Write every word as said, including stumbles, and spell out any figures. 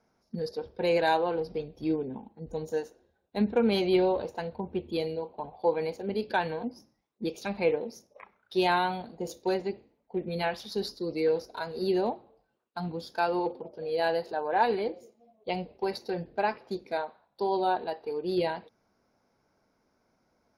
nuestros pregrado a los veintiuno. Entonces, en promedio están compitiendo con jóvenes americanos y extranjeros que han, después de culminar sus estudios, han ido, han buscado oportunidades laborales y han puesto en práctica toda la teoría.